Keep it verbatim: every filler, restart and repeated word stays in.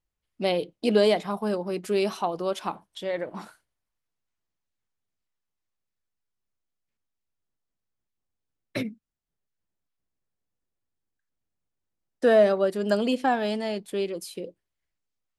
每一轮演唱会我会追好多场这种。对，我就能力范围内追着去。